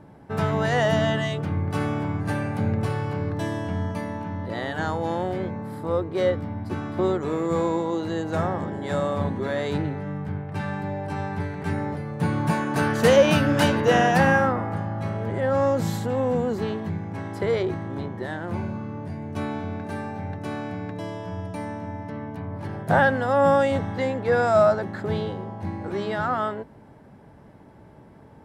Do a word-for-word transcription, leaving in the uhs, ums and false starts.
wedding, and I won't forget to put roses on your grave. Take me down, little Susie, take me down. I know you think you're the queen of the on